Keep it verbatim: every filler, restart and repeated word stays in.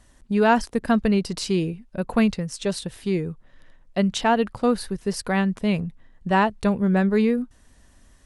You asked the company to tea, acquaintance just a few, and chatted close with this grand thing, that don't remember you?